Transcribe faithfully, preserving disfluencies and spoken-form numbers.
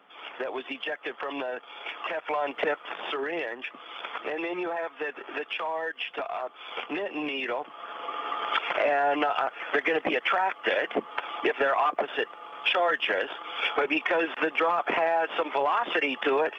that was ejected from the Teflon-tipped syringe. And then you have the, the charged uh, knitting needle, and uh, they're going to be attracted if they're opposite charges, but because the drop has some velocity to it,